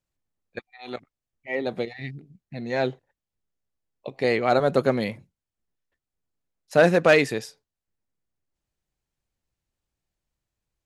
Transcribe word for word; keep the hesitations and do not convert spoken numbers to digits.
Eh, lo- ok, la pegué. Genial. Ok, ahora me toca a mí. ¿Sabes de países?